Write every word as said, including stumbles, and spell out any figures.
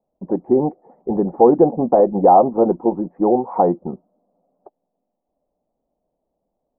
The King in den folgenden beiden Jahren seine Position halten.